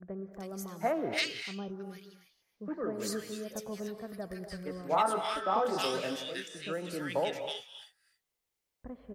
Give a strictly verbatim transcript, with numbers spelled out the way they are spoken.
когда не стала мамой. А Марина? Уж своей жизни я такого никогда бы не поняла. Прощай.